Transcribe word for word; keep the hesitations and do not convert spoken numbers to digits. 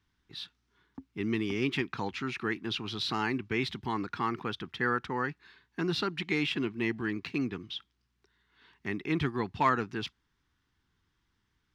In many ancient cultures, greatness was assigned based upon the conquest of territory and the subjugation of neighboring kingdoms. An integral part of this